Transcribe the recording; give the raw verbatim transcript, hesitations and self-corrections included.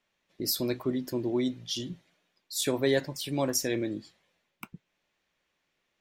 Et son acolyte androïde J surveille attentivement la cérémonie.